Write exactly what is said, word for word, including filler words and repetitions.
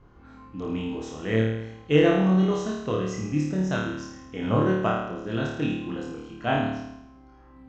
Domingo Soler era uno de los actores indispensables en los repartos de las películas mexicanas.